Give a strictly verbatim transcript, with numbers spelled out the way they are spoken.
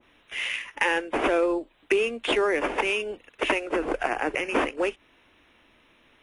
And so being curious, seeing things as, as anything, waking